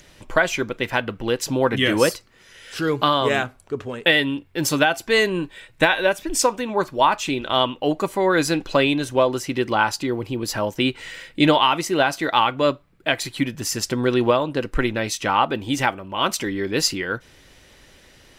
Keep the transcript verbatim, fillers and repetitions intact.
pressure, but they've had to blitz more to yes. do it. True. Um, yeah, good point. And and so that's been that that's been something worth watching. Um, Okafor isn't playing as well as he did last year when he was healthy. You know, obviously last year Agba executed the system really well and did a pretty nice job, and he's having a monster year this year.